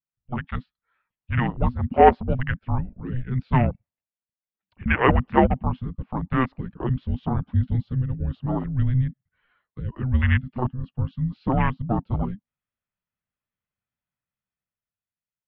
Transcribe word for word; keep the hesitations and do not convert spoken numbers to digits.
like just, you know, it was impossible to get through, right? And so, and I would tell the person at the front desk, like, I'm so sorry, please don't send me to voicemail. I really need, I really need to talk to this person. The seller is about to, like,